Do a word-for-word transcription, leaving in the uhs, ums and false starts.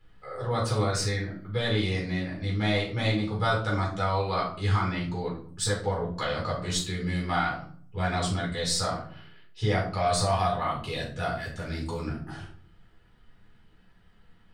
ruotsalaisiin veljiin, niin, niin me ei, me ei niin kuin välttämättä olla ihan niin kuin se porukka, joka pystyy myymään lainausmerkeissä hiekkaa Saharaankin, että, että niin kuin